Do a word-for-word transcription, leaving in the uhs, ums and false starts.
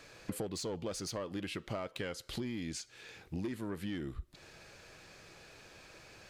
Fold the Soul, Bless His Heart Leadership Podcast. Please leave a review.